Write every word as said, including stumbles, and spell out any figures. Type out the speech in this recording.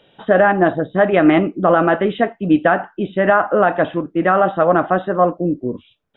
serà necessàriament de la mateixa activitat i serà la que sortirà a la segona fase del concurs.